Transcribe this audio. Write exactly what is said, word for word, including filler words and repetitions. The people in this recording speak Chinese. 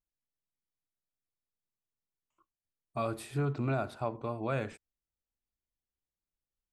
呃，其实咱们俩差不多，我也是。